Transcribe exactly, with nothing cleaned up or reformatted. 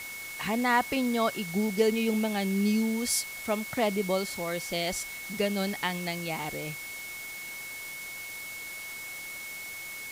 hanapin nyo, i-google nyo yung mga news from credible sources. Ganon ang nangyari.